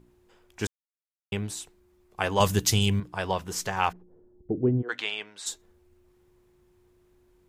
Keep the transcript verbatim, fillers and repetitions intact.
just games. I love the team. I love the staff. But win your games.